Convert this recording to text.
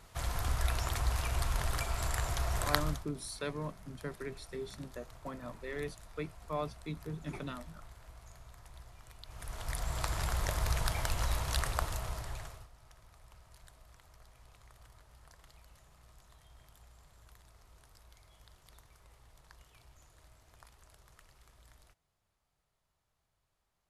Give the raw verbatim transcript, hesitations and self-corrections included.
File includes several interpretive stations that point out various quake cause features and phenomena.